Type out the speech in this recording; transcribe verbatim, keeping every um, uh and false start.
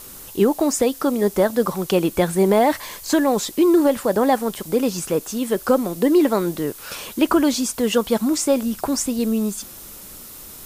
Et au Conseil communautaire de Grand-Quelle et Terres et Mers se lance une nouvelle fois dans l'aventure des législatives comme en deux mille vingt-deux. L'écologiste Jean-Pierre Mousselli, conseiller municipal